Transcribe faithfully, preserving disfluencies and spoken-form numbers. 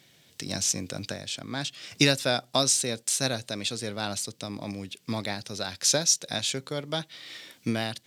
ilyen szinten teljesen más. Illetve azért szerettem, és azért választottam amúgy magát az Access-t első körbe, mert